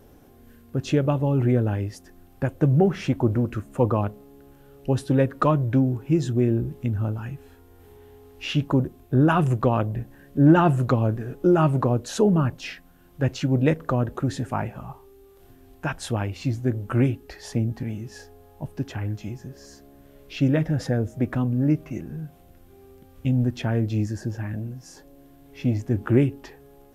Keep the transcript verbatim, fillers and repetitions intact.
But she above all realized that the most she could do to, for God was to let God do His will in her life. She could love God, love God, love God so much that she would let God crucify her. That's why she's the great Saint Therese of the child Jesus. She let herself become little in the child Jesus' hands. She's the great